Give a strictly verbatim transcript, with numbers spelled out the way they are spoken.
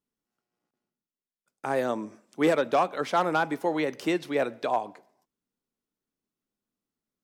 I um we had a dog, Ershana and I, before we had kids, we had a dog.